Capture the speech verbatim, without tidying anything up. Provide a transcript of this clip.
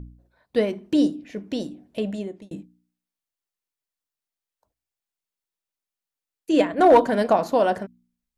对，B 是 B，A B 的 B。D 啊，那我可能搞错了，可能